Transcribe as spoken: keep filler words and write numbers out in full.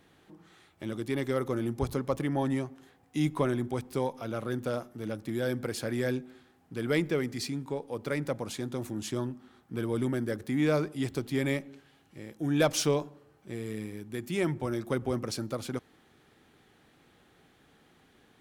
en lo que tiene que ver con el impuesto al patrimonio y con el impuesto a la renta de la actividad empresarial del veinte, veinticinco o treinta por ciento en función del volumen de actividad, y esto tiene eh, un lapso eh, de tiempo en el cual pueden presentarse los